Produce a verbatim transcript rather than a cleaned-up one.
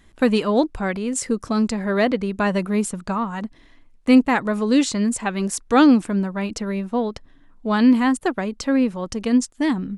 For the old parties who clung to heredity by the grace of God think that revolutions having sprung from the right to revolt, one has the right to revolt against them.